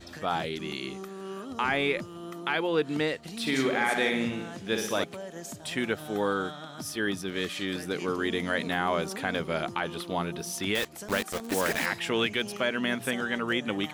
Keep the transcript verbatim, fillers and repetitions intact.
Spidey. I I will admit to adding this like two to four series of issues that we're reading right now as kind of a I just wanted to see it right before an actually good Spider-Man thing we're going to read in a week